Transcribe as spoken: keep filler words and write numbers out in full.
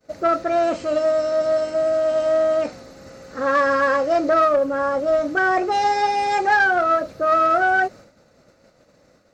Copreșe, avem dom, avem bărbe, noci, coi.